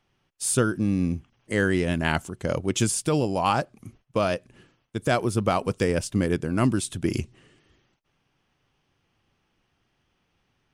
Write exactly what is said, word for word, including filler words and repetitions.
certain area in Africa, which is still a lot, but that that was about what they estimated their numbers to be.